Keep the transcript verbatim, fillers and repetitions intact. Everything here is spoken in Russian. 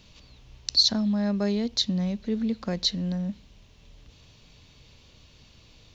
самая обаятельная и привлекательная